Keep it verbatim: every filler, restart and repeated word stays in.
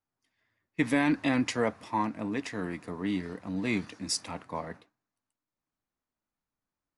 He then entered upon a literary career and lived in Stuttgart.